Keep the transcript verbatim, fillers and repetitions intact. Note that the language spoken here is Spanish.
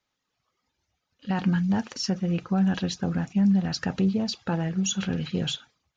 La hermandad se dedicó a la restauración de las capillas para el uso religioso.